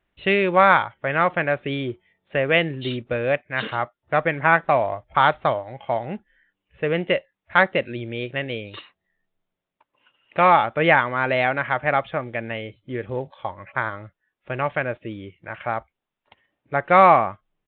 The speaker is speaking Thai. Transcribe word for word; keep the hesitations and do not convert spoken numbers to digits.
ชื่อว่า Final Fantasy เซเว่น Rebirth นะครับก็เป็นภาคต่อพาร์ทสองของเซเว่น เจ็ดภาคเจ็ด Remake นั่นเองก็ตัวอย่างมาแล้วนะครับให้รับชมกันใน YouTube ของทาง Final Fantasy นะครับแล้วก็